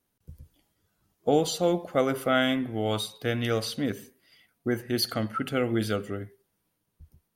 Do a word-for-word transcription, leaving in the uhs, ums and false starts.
Also qualifying was Daniel Smith with his computer wizardry.